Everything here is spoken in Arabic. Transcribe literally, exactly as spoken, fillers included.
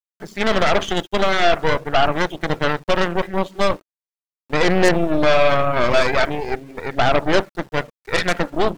سينا ما نعرفش ندخلها بالعربيات وكده، فنضطر نروح مواصلات، لان يعني العربيات احنا كجروب